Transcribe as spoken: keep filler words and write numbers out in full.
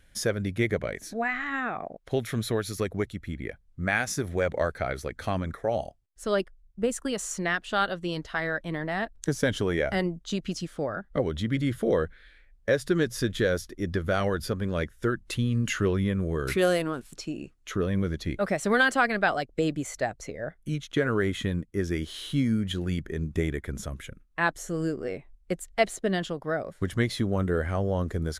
seventy gigabytes. Wow. Pulled from sources like Wikipedia, massive web archives like Common Crawl. So like basically a snapshot of the entire internet? Essentially, yeah. And G P T four? Oh, well, G P T four, estimates suggest it devoured something like thirteen trillion words. Trillion with a T. Trillion with a T. Okay, so we're not talking about like baby steps here. Each generation is a huge leap in data consumption. Absolutely. It's exponential growth. Which makes you wonder, how long can this